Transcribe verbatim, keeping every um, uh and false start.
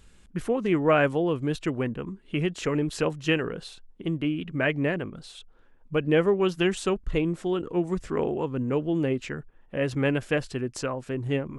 Before the arrival of Mister Wyndham, he had shown himself generous, indeed magnanimous, but never was there so painful an overthrow of a noble nature as manifested itself in him.